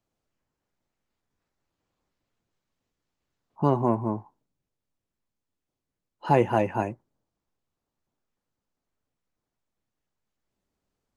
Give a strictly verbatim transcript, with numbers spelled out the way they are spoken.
はんはんはん。はいはいはい。